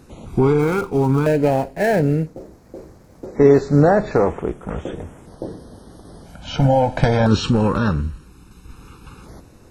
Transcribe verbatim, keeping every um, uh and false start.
where omega n is natural frequency, small k and small n.